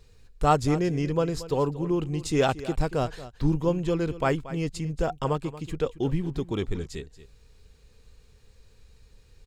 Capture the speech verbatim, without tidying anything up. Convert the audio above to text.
তা জেনে নির্মাণের স্তরগুলোর নীচে আটকে থাকা দুর্গম জলের পাইপ নিয়ে চিন্তা আমাকে কিছুটা অভিভূত করে ফেলেছে।